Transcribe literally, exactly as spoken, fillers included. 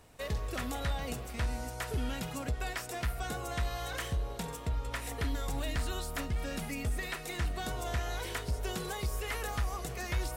Toma like it, me cortaste a falar. Não é justo te dizer que és bala.